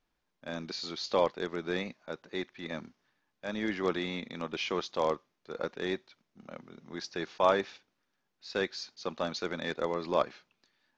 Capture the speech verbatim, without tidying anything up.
and this is a start every day at eight P M and usually, you know, the show start at eight. We stay five, six, sometimes seven, eight hours live.